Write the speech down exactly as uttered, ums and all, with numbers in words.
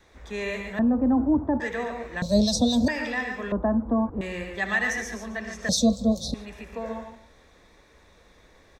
que no es lo que nos gusta, pero las reglas son las reglas y por lo tanto eh, llamar a esa segunda licitación significó